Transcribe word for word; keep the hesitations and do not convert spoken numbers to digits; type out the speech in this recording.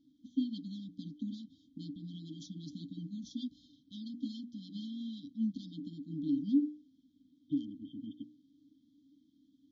debido a la apertura de primero de los soles del concurso, ahora queda todavía un trámite de cumplir, ¿no? Claro, por supuesto.